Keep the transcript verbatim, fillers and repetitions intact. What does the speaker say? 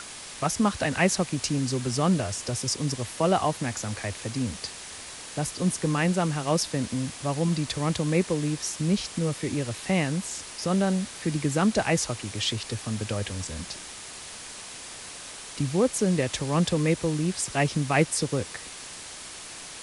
Was macht ein Eishockeyteam so besonders, dass es unsere volle Aufmerksamkeit verdient? Lasst uns gemeinsam herausfinden, warum die Toronto Maple Leafs nicht nur für ihre Fans, sondern für die gesamte Eishockey-Geschichte von Bedeutung sind. Die Wurzeln der Toronto Maple Leafs reichen weit zurück.